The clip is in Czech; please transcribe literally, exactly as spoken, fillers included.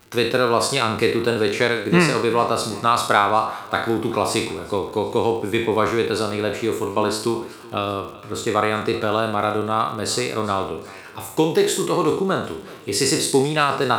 Twitter vlastně anketu ten večer, kdy hmm. se objevila ta smutná zpráva, takovou tu klasiku, jako ko, koho vy považujete za nejlepšího fotbalistu, prostě varianty Pelé, Maradona, Messi, Ronaldo. A v kontextu toho dokumentu, jestli si vzpomínáte na